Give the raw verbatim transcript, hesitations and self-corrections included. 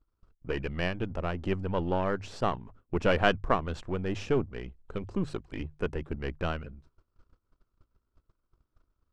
They demanded that I give them a large sum, which I had promised when they showed me, conclusively, that they could make diamonds.